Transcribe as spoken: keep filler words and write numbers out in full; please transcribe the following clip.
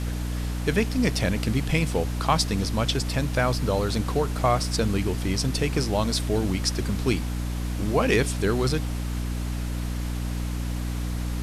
Evicting a tenant can be painful, costing as much as ten thousand dollars in court costs and legal fees and take as long as four weeks to complete. What if there was a